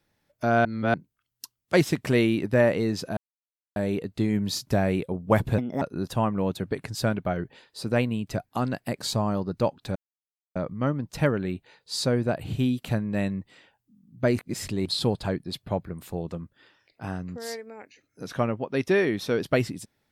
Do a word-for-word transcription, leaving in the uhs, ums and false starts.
Um, uh, basically, there is a, a doomsday weapon that the Time Lords are a bit concerned about, so they need to unexile the Doctor uh, momentarily so that he can then basically sort out this problem for them. And pretty much. That's kind of what they do. So it's basically